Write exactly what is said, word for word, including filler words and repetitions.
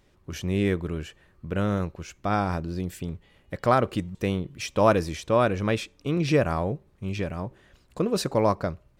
os negros, brancos, pardos, enfim. É claro que tem histórias e histórias, mas em geral, em geral, quando você coloca